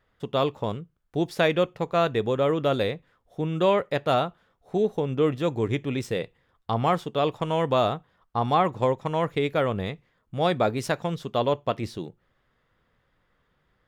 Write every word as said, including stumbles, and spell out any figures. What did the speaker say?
চোতালখন পূব ছাইডত থকা দেৱদাৰু ডালে সুন্দৰ এটা সু-সৌন্দৰ্য্য গঢ়ি তুলিছে আমাৰ চোতালখনৰ বা আমাৰ ঘৰখনৰ সেইকাৰণে মই বাগিচাখন চোতালত পাতিছোঁ